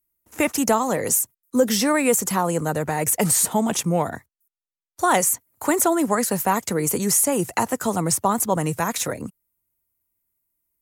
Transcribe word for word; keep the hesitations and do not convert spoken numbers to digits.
fifty dollars, luxurious Italian leather bags, and so much more. Plus, Quince only works with factories that use safe, ethical, and responsible manufacturing.